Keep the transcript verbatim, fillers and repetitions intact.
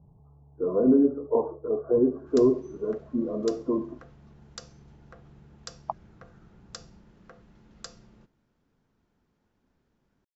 The release of a face shows that he understood.